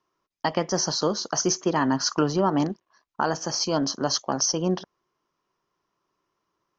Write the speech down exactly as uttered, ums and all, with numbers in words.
Aquests assessors assistiran exclusivament a les sessions les quals siguin